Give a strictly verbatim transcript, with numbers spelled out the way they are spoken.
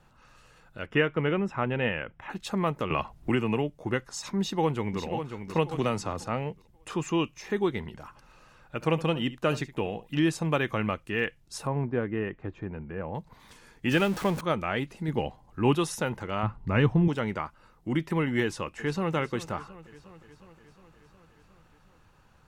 계약 금액은 사 년에 팔천만 달러, 우리 돈으로 구백삼십억 원 정도로 토론토 구단 사상 투수 최고액입니다. 토론토는 입단식도 일 선발에 걸맞게 성대하게 개최했는데요. 이제는 토론토가 나의 팀이고 로저스 센터가 나의 홈구장이다. 우리 팀을 위해서 최선을 다할 것이다.